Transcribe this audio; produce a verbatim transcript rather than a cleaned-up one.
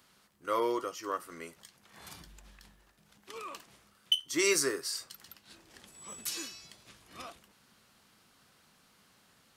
No, don't you run from me. Jesus.